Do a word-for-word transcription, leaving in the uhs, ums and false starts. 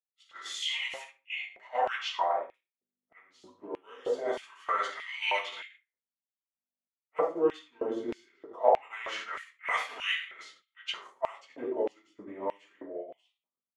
Soft eat porridge like, and the process refers to hardly. Atherosclerosis is a combination of atherine, which are fatty deposits in the artery walls,